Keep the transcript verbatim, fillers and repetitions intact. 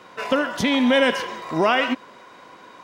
thirteen minutes right